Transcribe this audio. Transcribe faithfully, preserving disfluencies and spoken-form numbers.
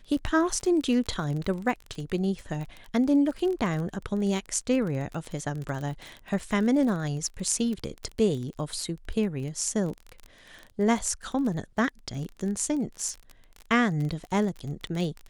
He passed in due time directly beneath her, and in looking down upon the exterior of his umbrella, her feminine eyes perceived it to be of superior silk, less common at that date than since, and of elegant make.